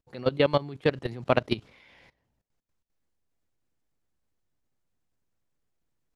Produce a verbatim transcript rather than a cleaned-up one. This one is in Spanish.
que no llama mucho la atención para ti.